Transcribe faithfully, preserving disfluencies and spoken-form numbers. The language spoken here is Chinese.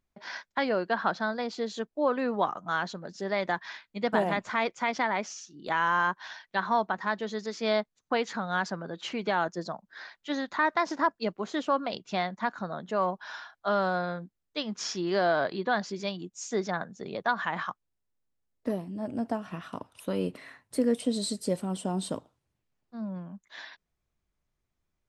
它有一个好像类似是过滤网啊什么之类的，你得把它对，拆拆下来洗呀、然后把它就是这些灰尘啊什么的去掉，这种就是它，但是它也不是说每天，它可能就嗯、呃定期的一段时间一次这样子，也倒还好。对，那那倒还好，所以这个确实是解放双手。嗯，